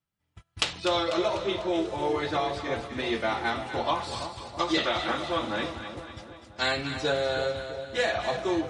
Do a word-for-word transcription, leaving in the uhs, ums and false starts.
So a lot of people are always asking me about A M P, or us, us yeah. about A M P, aren't they? And uh, yeah, I thought